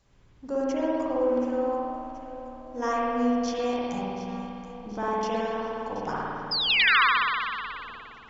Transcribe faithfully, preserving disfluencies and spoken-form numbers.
Gojogojo, Lai Weijie and Rajagopal.